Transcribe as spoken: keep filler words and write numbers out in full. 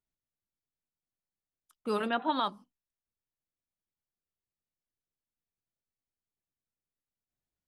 Yorum yapamam.